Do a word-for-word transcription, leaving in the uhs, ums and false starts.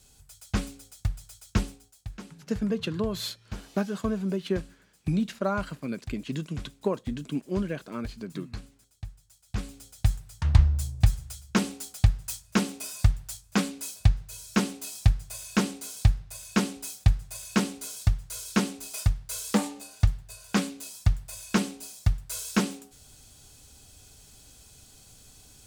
Het even een beetje los. Laat het gewoon even een beetje niet vragen van het kind. Je doet hem tekort. Je doet hem onrecht aan als je dat doet.